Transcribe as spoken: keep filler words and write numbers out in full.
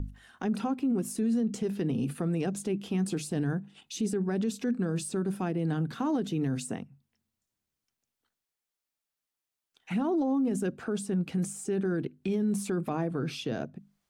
I'm talking with Susan Tiffany from the Upstate Cancer Center. She's a registered nurse certified in oncology nursing. How long is a person considered in survivorship